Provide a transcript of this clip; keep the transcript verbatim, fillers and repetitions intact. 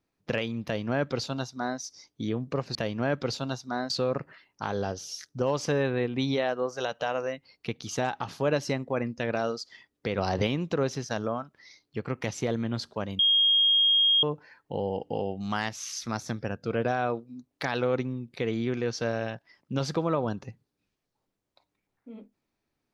treinta y nueve personas más y un profesor, treinta y nueve personas más a las doce del día, dos de la tarde, que quizá afuera hacían cuarenta grados, pero adentro de ese salón yo creo que hacía al menos cuarenta o, o más, más temperatura. Era un calor increíble, o sea, no sé cómo lo aguante. Mm.